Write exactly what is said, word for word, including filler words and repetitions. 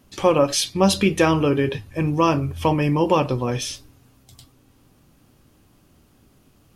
products must be downloaded and run from a mobile device.